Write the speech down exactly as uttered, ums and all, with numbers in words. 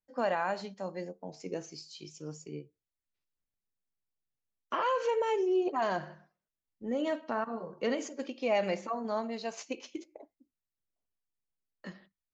coragem, talvez eu consiga assistir, se você. Ave Maria! Nem a pau. Eu nem sei do que que é, mas só o nome eu já sei que.